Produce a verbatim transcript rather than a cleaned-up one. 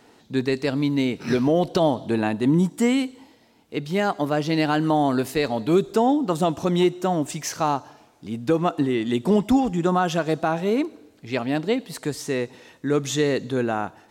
de déterminer le montant de l'indemnité, eh bien, on va généralement le faire en deux temps. Dans un premier temps, on fixera les, les, les contours du dommage à réparer. J'y reviendrai, puisque c'est l'objet de la